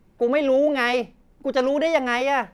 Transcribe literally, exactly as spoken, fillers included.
กูไม่รู้ไงกูจะรู้ได้ยังไงอะ